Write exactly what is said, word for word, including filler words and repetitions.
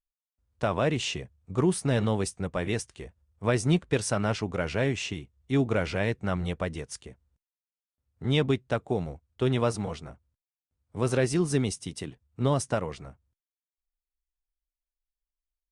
Товарищи, грустная новость на повестке. Возник персонаж угрожающий и угрожает нам не по-детски. Не быть такому, то невозможно, возразил заместитель, но осторожно.